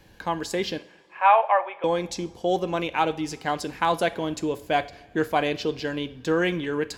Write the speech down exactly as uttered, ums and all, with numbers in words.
conversation. How are we going to pull the money out of these accounts, and how's that going to affect your financial journey during your retirement?